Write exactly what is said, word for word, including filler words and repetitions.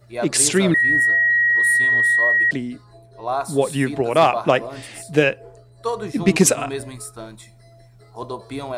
extremely what you brought up, like that, because I,